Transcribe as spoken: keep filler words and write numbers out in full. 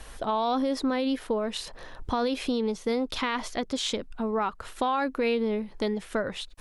all his mighty force, Polyphemus then cast at the ship a rock far greater than the first,